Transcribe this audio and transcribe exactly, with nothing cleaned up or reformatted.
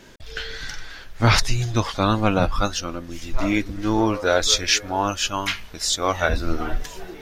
وقتی این دختران و لبخندشان را میدیدید، نور در چشمانشان بسیار هیجان زده بود.